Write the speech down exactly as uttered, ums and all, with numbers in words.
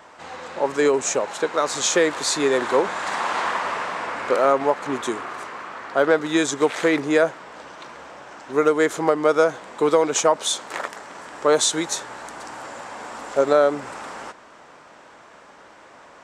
of the old shops. Look, that's a shame to see them go. But um, what can you do? I remember years ago playing here, run away from my mother, go down the shops, buy a sweet, and um,